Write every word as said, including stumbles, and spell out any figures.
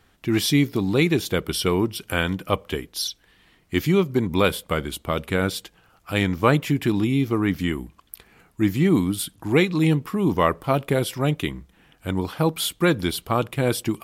to receive the latest episodes and updates. If you have been blessed by this podcast, I invite you to leave a review. Reviews greatly improve our podcast ranking and will help spread this podcast to